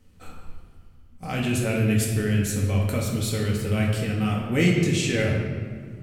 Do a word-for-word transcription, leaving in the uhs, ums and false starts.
I just had an experience about customer service that I cannot wait to share.